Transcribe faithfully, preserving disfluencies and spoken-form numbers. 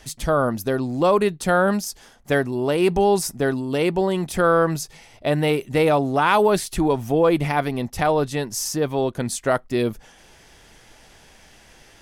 terms. They're loaded terms. They're labels. They're labeling terms. And they, they allow us to avoid having intelligent, civil, constructive